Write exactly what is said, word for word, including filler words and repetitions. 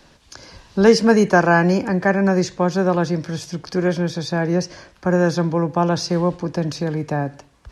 L'eix mediterrani encara no disposa de les infraestructures necessàries per a desenvolupar la seua potencialitat.